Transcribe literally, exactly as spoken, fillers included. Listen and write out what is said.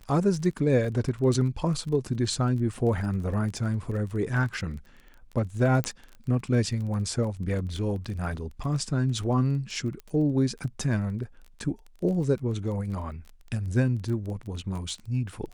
Others declared that it was impossible to decide beforehand the right time for every action, but that, not letting oneself be absorbed in idle pastimes, one should always attend to all that was going on, and then do what was most needful.